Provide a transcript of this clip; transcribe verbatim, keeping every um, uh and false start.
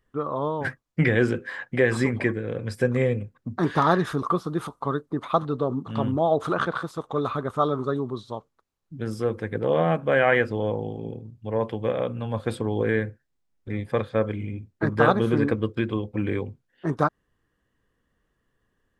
اه. جاهزة، جاهزين كده مستنيين. انت عارف القصه دي فكرتني بحد ضم- امم. طماع وفي الاخر خسر كل حاجه فعلا زيه بالظبط. بالظبط كده، وقعد بقى يعيط هو ومراته بقى ان هم خسروا ايه، الفرخة بال- انت بالد- بالبيض عارف اللي ان كانت بتبيضه كل يوم. انت